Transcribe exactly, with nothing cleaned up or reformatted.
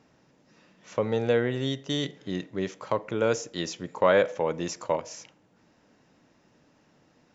familiarity with calculus is required for this course